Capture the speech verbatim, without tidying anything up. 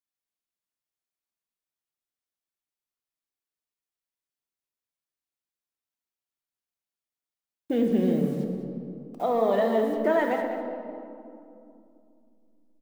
เออดังนั้นก็เลยไม่